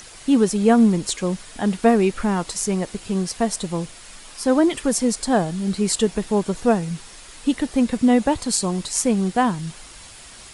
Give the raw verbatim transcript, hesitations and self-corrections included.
He was a young minstrel, and very proud to sing at the king's festival, so when it was his turn and he stood before the throne, he could think of no better song to sing than